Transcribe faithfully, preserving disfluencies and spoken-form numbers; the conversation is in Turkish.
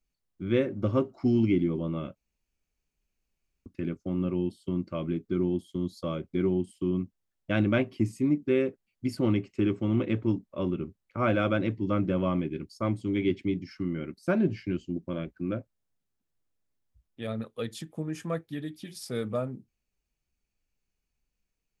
ve daha cool geliyor bana. Telefonlar olsun, tabletler olsun, saatleri olsun. Yani ben kesinlikle bir sonraki telefonumu Apple alırım. Hala ben Apple'dan devam ederim. Samsung'a geçmeyi düşünmüyorum. Sen ne düşünüyorsun bu konu hakkında? Yani açık konuşmak gerekirse ben